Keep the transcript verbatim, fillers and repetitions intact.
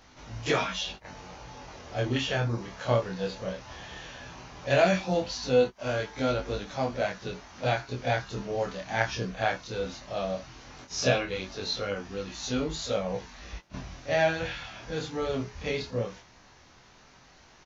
gosh, I wish I would recover this, right? And I hope that I'm gonna put a comeback to back to back to more the action-packed uh, Saturday to start really soon. So, and this road pace road.